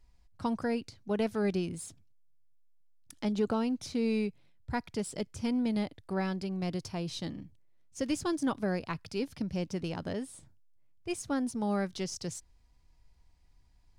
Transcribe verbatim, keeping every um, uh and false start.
concrete, whatever it is. And you're going to practice a ten minute grounding meditation. So this one's not very active compared to the others. This one's more of just a